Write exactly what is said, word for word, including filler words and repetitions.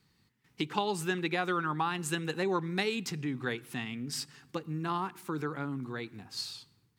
He calls them together and reminds them that they were made to do great things, but not for their own greatness.